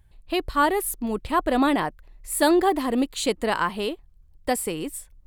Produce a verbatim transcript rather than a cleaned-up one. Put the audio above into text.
हे फारच मोठ्या प्रमाणात संघधार्मिक क्षेत्र आहे तसेच